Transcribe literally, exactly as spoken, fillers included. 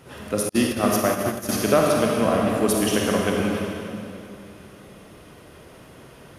Das D K zweiundfünfzig gedacht, mit nur einem U S B-Stecker noch hinten.